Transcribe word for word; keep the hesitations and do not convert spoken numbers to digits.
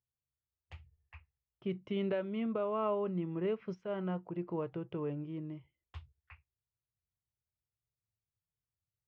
Kitinda mimba wao ni mrefu sana kuliko watoto wengine.